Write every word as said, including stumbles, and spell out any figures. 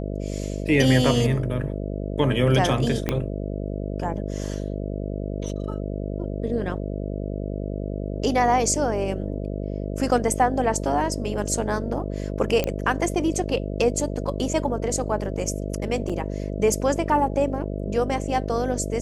Sí, el mío Y, también, claro. Bueno, yo lo he hecho claro, antes, y, claro. claro, perdona. Y nada, eso, em, fui contestándolas todas, me iban sonando, porque antes te he dicho que he hecho, hice como tres o cuatro tests. Es mentira. Después de cada tema, yo me hacía todos los tests